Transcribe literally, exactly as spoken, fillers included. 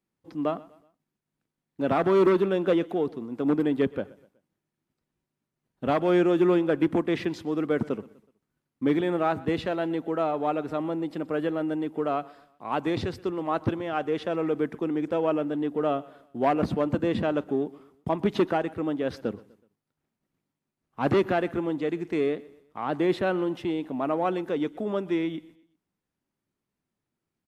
అవుతుందా? ఇంకా రాబోయే రోజుల్లో ఇంకా ఎక్కువ అవుతుంది. ఇంతకుముందు నేను చెప్పా, రాబోయే రోజుల్లో ఇంకా డిపోటేషన్స్ మొదలు పెడతారు. మిగిలిన రా దేశాలన్నీ కూడా వాళ్ళకు సంబంధించిన ప్రజలందరినీ కూడా ఆ దేశస్తులను మాత్రమే ఆ దేశాలలో పెట్టుకుని మిగతా వాళ్ళందరినీ కూడా వాళ్ళ స్వంత దేశాలకు పంపించే కార్యక్రమం చేస్తారు. అదే కార్యక్రమం జరిగితే ఆ దేశాల నుంచి ఇంకా మన వాళ్ళు ఇంకా ఎక్కువ మంది